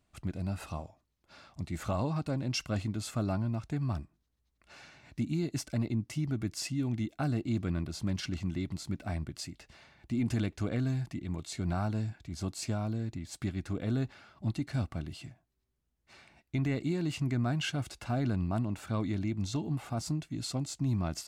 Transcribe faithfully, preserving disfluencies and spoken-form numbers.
mit einer Frau. Und die Frau hat ein entsprechendes Verlangen nach dem Mann. Die Ehe ist eine intime Beziehung, die alle Ebenen des menschlichen Lebens mit einbezieht. Die intellektuelle, die emotionale, die soziale, die spirituelle und die körperliche. In der ehelichen Gemeinschaft teilen Mann und Frau ihr Leben so umfassend, wie es sonst niemals